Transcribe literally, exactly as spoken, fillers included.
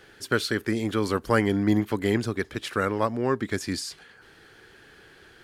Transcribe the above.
Especially if the Angels are playing in meaningful games, he'll get pitched around a lot more because he's